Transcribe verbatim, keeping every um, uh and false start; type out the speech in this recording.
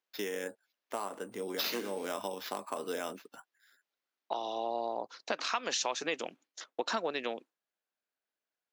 些大的牛羊肉，然后烧烤这样子的。哦，但他们烧是那种，我看过那种